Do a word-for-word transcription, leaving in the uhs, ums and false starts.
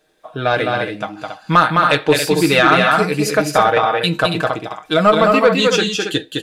la rendita, ma, ma è possibile, è possibile anche riscattare in capitale. La normativa, la normativa dice, dice che, che